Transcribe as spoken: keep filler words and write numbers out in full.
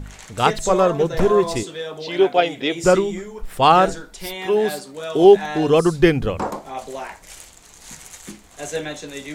গাছপালার মধ্যে রয়েছে চিরপাইন দেবদারু, ফার, স্প্রুস, ওক ও রডোডেনড্রন।